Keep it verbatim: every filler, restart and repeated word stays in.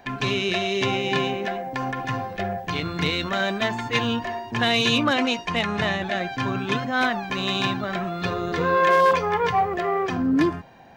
എന്റെ മനസ്സിൽ കൈമണി തെന്നലായി പുൽകാൻ നീ വന്നു.